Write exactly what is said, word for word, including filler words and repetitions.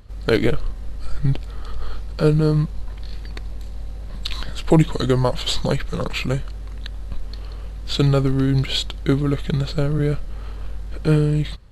There we go. And, and um, it's probably quite a good map for sniping actually. It's another room just overlooking this area. Uh,